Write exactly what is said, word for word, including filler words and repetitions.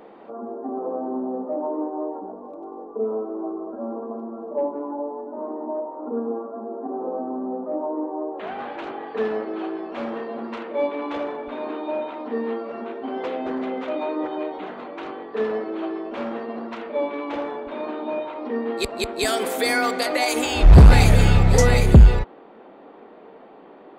Young Pharaoh got that heat, boy.